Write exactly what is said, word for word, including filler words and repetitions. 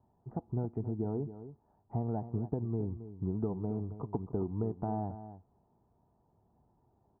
Khắp nơi trên thế giới, hàng loạt những tên miền, những domain có cụm từ meta